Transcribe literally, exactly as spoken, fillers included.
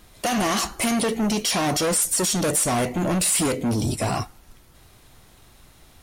Danach pendelten die Chargers zwischen der zweiten und vierten Liga.